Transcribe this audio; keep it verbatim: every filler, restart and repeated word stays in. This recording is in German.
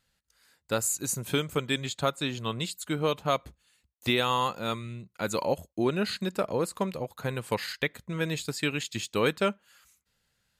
Das ist ein Film, von dem ich tatsächlich noch nichts gehört habe, der ähm, also auch ohne Schnitte auskommt, auch keine versteckten, wenn ich das hier richtig deute.